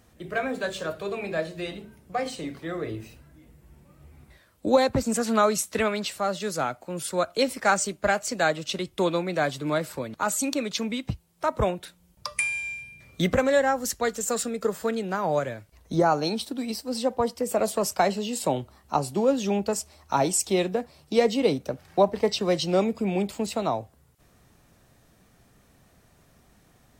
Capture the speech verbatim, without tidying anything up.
E para me ajudar a tirar toda a umidade dele, baixei o Clearwave. O app é sensacional e extremamente fácil de usar. Com sua eficácia e praticidade, eu tirei toda a umidade do meu iPhone. Assim que emitir um bip, tá pronto. E para melhorar, você pode testar o seu microfone na hora. E além de tudo isso, você já pode testar as suas caixas de som, as duas juntas, à esquerda e à direita. O aplicativo é dinâmico e muito funcional.